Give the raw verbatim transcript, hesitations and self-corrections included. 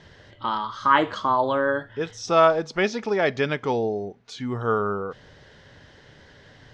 uh, high collar. It's uh, it's basically identical to her